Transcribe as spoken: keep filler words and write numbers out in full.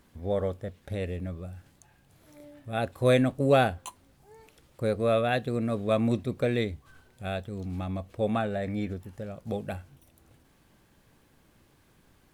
voro te pere no wa wa koe no kua koe kua wa tu no wa mutu kale a tu mama poma la ngiru te la boda